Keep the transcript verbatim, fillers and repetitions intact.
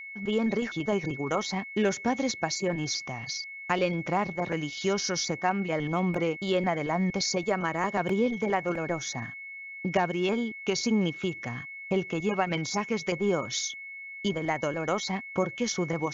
bien rígida y rigurosa, los padres pasionistas. Al entrar de religiosos se cambia el nombre y en adelante se llamará Gabriel de la Dolorosa. Gabriel, que significa el que lleva mensajes de Dios. Y de la Dolorosa, porque su devoción